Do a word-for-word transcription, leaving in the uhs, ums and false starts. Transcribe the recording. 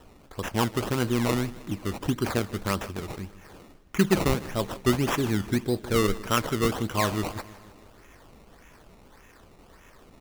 plus one percent of your money equals two percent for controversy. two percent helps businesses and people pair with controversy causes